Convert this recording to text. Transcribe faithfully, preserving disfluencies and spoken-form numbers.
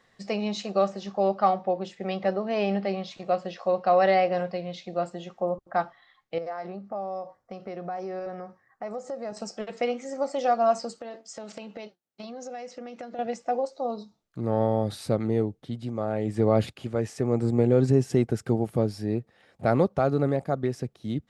Tem gente que gosta de colocar um pouco de pimenta do reino, tem gente que gosta de colocar orégano, tem gente que gosta de colocar é, alho em pó, tempero baiano. Aí você vê as suas preferências e você joga lá seus, pre- seus temperinhos e vai experimentando pra ver se tá gostoso. Nossa, meu, que demais. Eu acho que vai ser uma das melhores receitas que eu vou fazer. Tá anotado na minha cabeça aqui.